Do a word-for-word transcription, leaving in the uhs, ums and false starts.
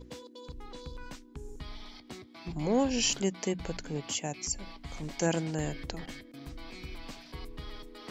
Можешь ли ты подключаться к интернету?